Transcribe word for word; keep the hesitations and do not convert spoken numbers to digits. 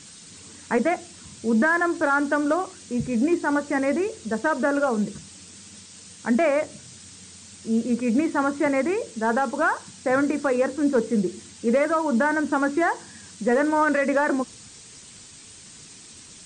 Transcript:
అయితే ఉద్దానం ప్రాంతంలో ఈ కిడ్నీ సమస్య అనేది దశాబ్దాలుగా ఉంది. అంటే ఈ ఈ కిడ్నీ సమస్య అనేది దాదాపుగా సెవెంటీ ఫైవ్ ఇయర్స్ నుంచి వచ్చింది. ఇదేదో ఉద్దానం సమస్య జగన్మోహన్ రెడ్డి గారు